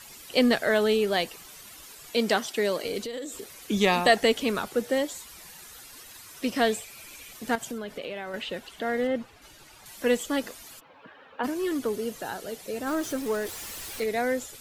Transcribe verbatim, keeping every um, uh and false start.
in the early, like, industrial ages. Yeah. That they came up with this. Because that's when, like, the eight-hour shift started. But it's like, I don't even believe that. Like, eight hours of work, eight hours